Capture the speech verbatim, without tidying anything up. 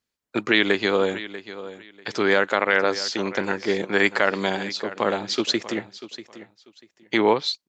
el privilegio de estudiar carreras sin tener que dedicarme a eso para subsistir. ¿Y vos?